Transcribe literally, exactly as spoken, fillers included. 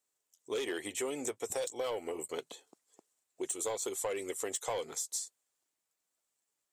Later, he joined the Pathet Lao movement, which was also fighting the French colonists.